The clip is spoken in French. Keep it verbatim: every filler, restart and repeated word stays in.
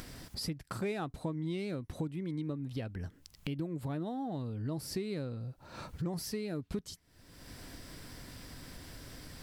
c'est de créer un premier produit minimum viable. Et donc vraiment euh, lancer, euh, lancer euh, petit